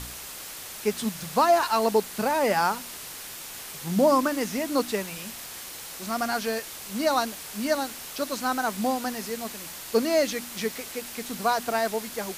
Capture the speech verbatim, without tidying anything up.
Keď sú dvaja alebo traja v mojom mene zjednotení, to znamená, že nie len, nie len čo to znamená v mojom mene zjednotení. To nie je, že, že ke, keď sú dvaja traja vo výťahu